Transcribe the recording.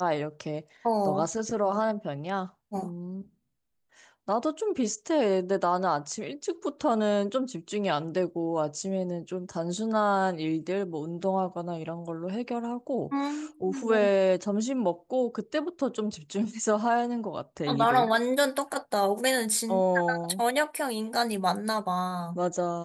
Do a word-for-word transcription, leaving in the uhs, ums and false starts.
이렇게 너가 어, 스스로 하는 편이야? 어, 음, 나도 좀 비슷해. 근데 나는 아침 일찍부터는 좀 집중이 안 되고 아침에는 좀 단순한 일들, 뭐 운동하거나 이런 걸로 해결하고 음, 뭐, 오후에 점심 먹고 그때부터 좀 집중해서 하는 것 같아, 어, 나랑 일을. 완전 똑같다. 우리는 진짜 어, 저녁형 인간이 맞나 봐. 맞아.